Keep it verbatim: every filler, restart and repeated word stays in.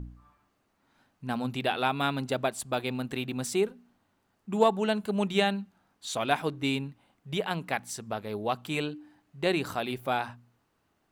Namun tidak lama menjabat sebagai menteri di Mesir, dua bulan kemudian Salahuddin diangkat sebagai wakil dari Khalifah